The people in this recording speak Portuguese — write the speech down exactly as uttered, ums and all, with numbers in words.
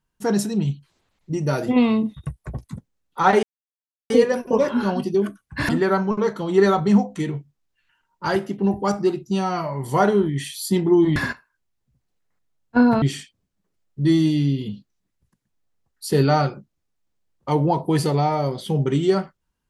diferença de mim, de idade. Hum, Aí ele é tipo, molecão, entendeu? Ele era molecão e ele era bem roqueiro. Aí, tipo, no quarto dele tinha vários símbolos aham, de, sei lá, alguma coisa lá sombria.